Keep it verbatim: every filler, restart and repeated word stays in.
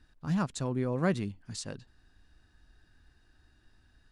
I have told you already, I said.